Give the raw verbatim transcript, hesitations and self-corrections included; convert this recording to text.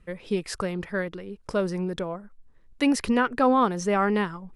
he exclaimed hurriedly, closing the door. Things cannot go on as they are now.